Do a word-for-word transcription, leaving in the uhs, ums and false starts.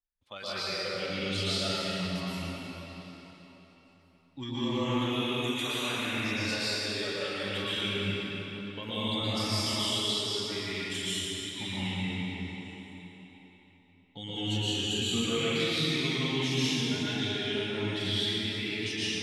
Yapay zeka teknolojisi uygulamaları ilk defa kendinize sesleri yaparken tutuyorum. Bana olan insan sözü veriyorsunuz bir konuyu. Onun sözü söylemek istiyorum.